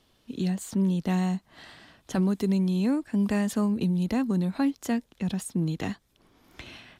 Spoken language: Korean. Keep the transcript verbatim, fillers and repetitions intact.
이었습니다. 잠 못 드는 이유 강다솜입니다. 문을 활짝 열었습니다.